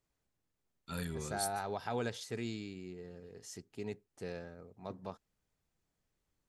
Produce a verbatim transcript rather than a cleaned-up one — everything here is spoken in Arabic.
ايوه بس يا اسطى. ه- واحاول اشتري آه، سكينة آه، مطبخ